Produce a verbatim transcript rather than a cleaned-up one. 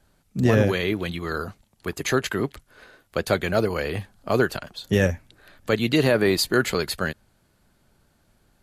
yeah. one way when you were with the church group, but tugged another way other times. Yeah. But you did have a spiritual experience.